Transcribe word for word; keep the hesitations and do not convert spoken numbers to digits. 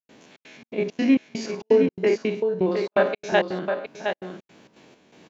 Actually, this whole this whole was quite exciting.